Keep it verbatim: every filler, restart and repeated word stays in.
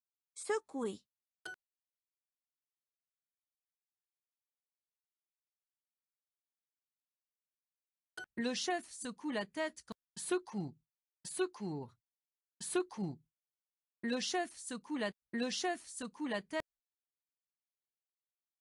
Secouer. Le chef secoue la tête quand... Secoue. Secours. Secoue. Le chef secoue la... Le chef secoue la tête.